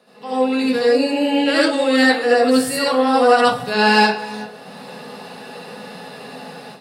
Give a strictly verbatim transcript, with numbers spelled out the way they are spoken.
قولي فإنه يعلم السر وأخفى